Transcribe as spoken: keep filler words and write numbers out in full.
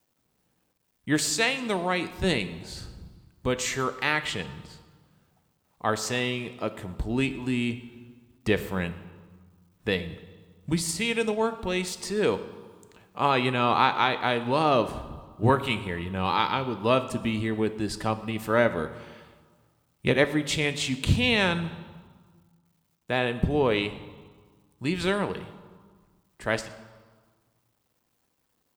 You're saying the right things, but your actions are saying a completely different thing. We see it in the workplace too. Uh, you know, I, I, I love working here. You know, I, I would love to be here with this company forever. Yet every chance you can, that employee leaves early, tries to